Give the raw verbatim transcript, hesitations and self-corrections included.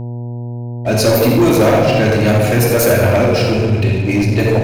Als er auf die Uhr sah, stellte Jan fest, dass er eine halbe Stunde mit dem Besen der